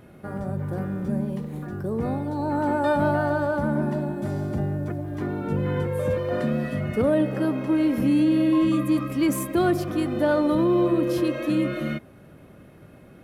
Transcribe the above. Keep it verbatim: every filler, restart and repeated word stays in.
Только бы видеть листочки да лучики